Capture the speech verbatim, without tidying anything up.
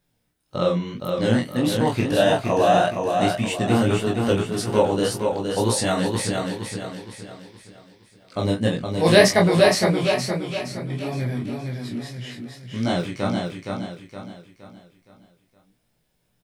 Um, um, Nemusí bylo chytré, ale, ale nejspíš by se to odeslo odosínáno. A ne, nevím. Odeska by odeska by odeska by odeska by bylo, nevím, nevím, nevím. Ne, říká, ne, říká, ne, říká, ne, říká, ne.